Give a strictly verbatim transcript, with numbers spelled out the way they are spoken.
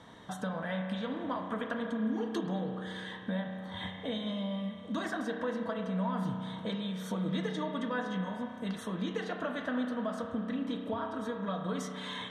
Né, que é um aproveitamento muito bom, né? É, dois anos depois, em quarenta e nove, ele foi o líder de roubo de base de novo, ele foi o líder de aproveitamento no bastão com trinta e quatro vírgula dois